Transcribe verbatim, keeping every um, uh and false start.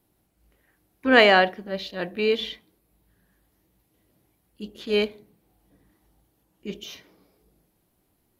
Buraya arkadaşlar bir iki üç